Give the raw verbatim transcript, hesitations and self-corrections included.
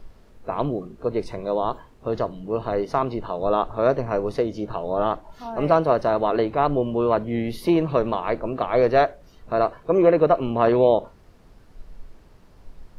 減緩個疫情嘅話，佢就唔會係三字頭噶啦，佢一定係會四字頭噶啦。咁爭在就係話你而家會唔會話預先去買咁解嘅啫，係啦。咁如果你覺得唔係喎，